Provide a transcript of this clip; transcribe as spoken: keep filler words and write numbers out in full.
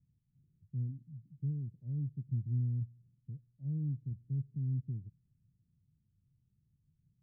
And there is always the convener. They're always, they're bursting into his